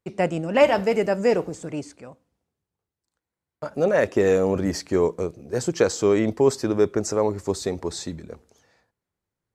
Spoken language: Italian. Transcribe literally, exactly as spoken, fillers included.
cittadino. Lei ravvede davvero questo rischio? Ma non è che è un rischio, è successo in posti dove pensavamo che fosse impossibile.